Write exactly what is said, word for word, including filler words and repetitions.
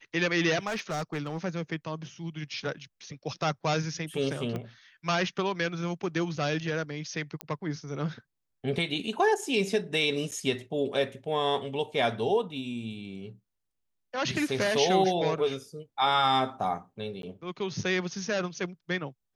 Ele, ele é mais fraco, ele não vai fazer um efeito tão absurdo de, tirar, de assim, cortar quase cem por cento. Sim, sim. Mas pelo menos eu vou poder usar ele diariamente sem me preocupar com isso, entendeu? Entendi. E qual é a ciência dele em si? É tipo, é tipo uma, um bloqueador de. Eu acho de que ele sensor, fecha os poros. Coisa assim? Ah, tá. Entendi. Pelo que eu sei, eu vou ser sincero, não sei muito bem não.